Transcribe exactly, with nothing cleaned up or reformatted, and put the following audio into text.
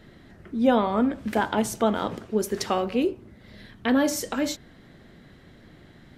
yarn that I spun up was the Targhee, and I, I